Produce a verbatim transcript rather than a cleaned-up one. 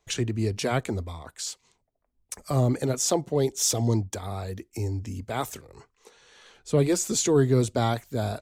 actually to be a Jack-in-the-Box. Um, and at some point, someone died in the bathroom. So I guess the story goes back that